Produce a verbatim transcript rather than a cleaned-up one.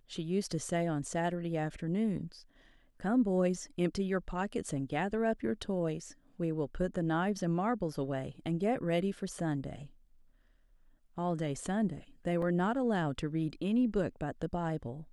She used to say on Saturday afternoons, "Come, boys, empty your pockets and gather up your toys. We will put the knives and marbles away and get ready for Sunday." All day Sunday, they were not allowed to read any book but the Bible.